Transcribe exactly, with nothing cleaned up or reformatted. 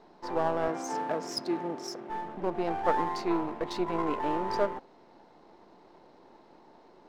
as well as, as students will be important to achieving the aims of